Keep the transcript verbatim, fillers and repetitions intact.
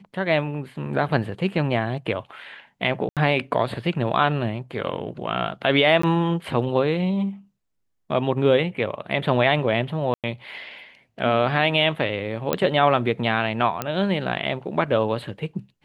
Chắc em đa phần sở thích trong nhà ấy, kiểu em cũng hay có sở thích nấu ăn này, kiểu à, tại vì em sống với ờ, một người ấy, kiểu em sống với anh của em, xong rồi ờ, hai anh em phải hỗ trợ nhau làm việc nhà này nọ nữa, nên là em cũng bắt đầu có sở thích